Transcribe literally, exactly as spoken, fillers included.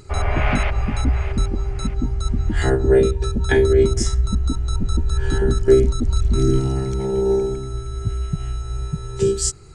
Heart rate, irate, heart rate normal, deep